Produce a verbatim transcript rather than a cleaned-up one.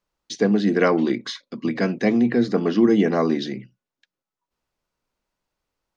sistemes hidràulics, aplicant tècniques de mesura i anàlisi.